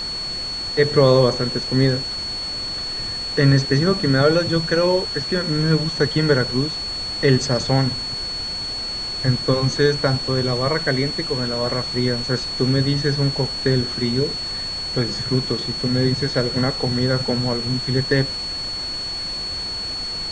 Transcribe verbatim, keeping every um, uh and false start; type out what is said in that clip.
He probado bastantes comidas. En específico que me hablas, yo creo, es que a mí me gusta aquí en Veracruz el sazón. Entonces, tanto de la barra caliente como de la barra fría. O sea, si tú me dices un cóctel frío, lo disfruto. Si tú me dices alguna comida como algún filete